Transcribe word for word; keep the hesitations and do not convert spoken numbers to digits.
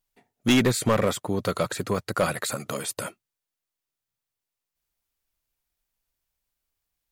viides marraskuuta kaksituhattakahdeksantoista.